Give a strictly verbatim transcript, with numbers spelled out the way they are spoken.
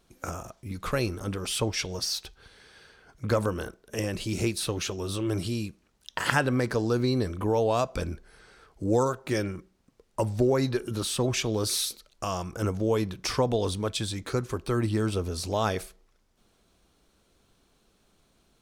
uh, Ukraine under a socialist government, and he hates socialism, and he had to make a living and grow up and work and avoid the socialists um, and avoid trouble as much as he could for thirty years of his life.